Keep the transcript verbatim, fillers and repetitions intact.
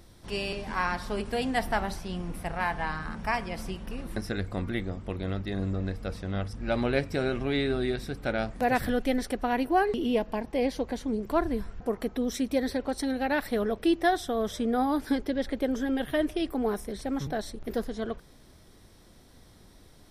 Que a oito ainda estaba sin cerrar a calle, así que... Se les complica porque no tienen dónde estacionarse. La molestia del ruido y eso estará... El garaje lo tienes que pagar igual y aparte eso que es un incordio, porque tú si tienes el coche en el garaje o lo quitas o si no te ves que tienes una emergencia y ¿cómo haces? Llamas taxi. Entonces yo lo...